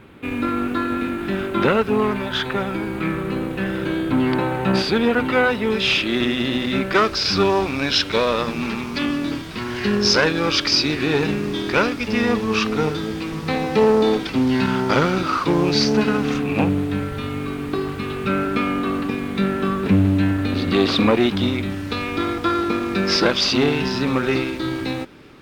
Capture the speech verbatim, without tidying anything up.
до донышка, сверкающий, как солнышко, зовешь к себе, как девушка. Ах, остров мой, здесь моряки со всей земли